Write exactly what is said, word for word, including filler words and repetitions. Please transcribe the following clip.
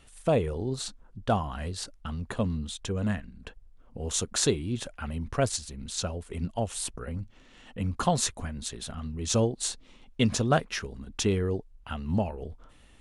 fails, dies and comes to an end, or succeeds and impresses himself in offspring, in consequences and results, intellectual, material and moral,